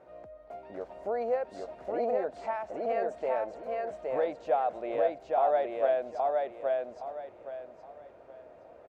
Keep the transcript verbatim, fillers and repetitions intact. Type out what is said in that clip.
your free hips, your free even hips, your cast handstands. Handstand. Great job, Leah. Great job, All right, Leah. friends. All right, friends. All right, friends.